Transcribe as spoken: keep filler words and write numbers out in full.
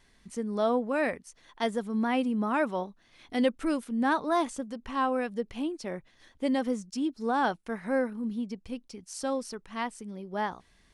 in low words, as of a mighty marvel, and a proof not less of the power of the painter than of his deep love for her whom he depicted so surpassingly well.